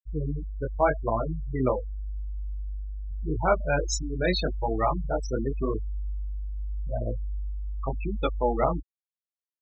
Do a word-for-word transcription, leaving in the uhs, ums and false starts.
in the pipeline below. We have a simulation program. That's a little uh, computer program